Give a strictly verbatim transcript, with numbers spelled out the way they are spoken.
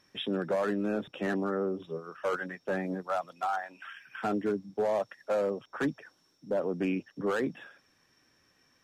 regarding this, cameras, or heard anything around the nine hundred block of Creek, that would be great.